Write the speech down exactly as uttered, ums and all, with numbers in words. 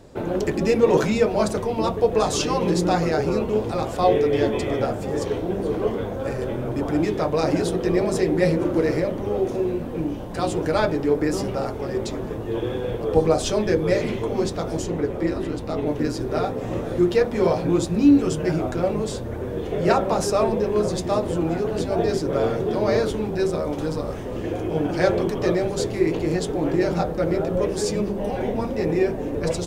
Epidemiologia mostra como a população está reagindo à falta de atividade física. Eh, me permite falar isso, temos em México, por exemplo, um, um caso grave de obesidade coletiva. A população de México está com sobrepeso, está com obesidade, e o que é pior, os ninhos mexicanos já passaram de los Estados Unidos em obesidade. Então é um, desa, um, desa, um reto que temos que, que responder rapidamente, produzindo como manter esta